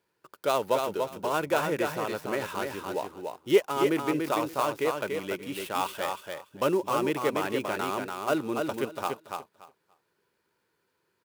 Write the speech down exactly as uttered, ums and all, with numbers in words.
کا وفد بارگاہ رسالت میں حاضر ہوا۔ یہ عامر بن صعصع کے قبیلے کی شاخ ہے۔ بنو عامر کے بانی کا نام المنتفق تھا۔